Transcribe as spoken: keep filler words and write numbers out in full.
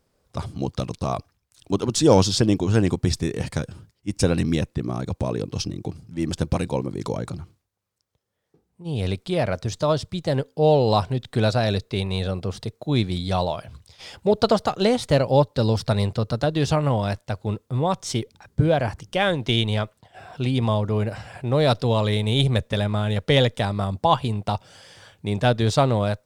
Mutta, tota, mutta, mutta joo, se, se, niinku, se niinku pisti ehkä itselläni miettimään aika paljon tuossa niinku viimeisten pari kolme viikon aikana. Niin, eli kierrätystä olisi pitänyt olla, nyt kyllä säilyttiin niin sanotusti kuivin jaloin. Mutta tuosta Leicester-ottelusta niin tota, täytyy sanoa, että kun matsi pyörähti käyntiin ja liimauduin nojatuoliin ihmettelemään ja pelkäämään pahinta, niin täytyy sanoa, että